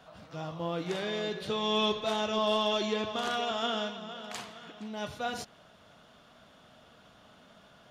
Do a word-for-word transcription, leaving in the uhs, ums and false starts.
غمای تو برای من نفس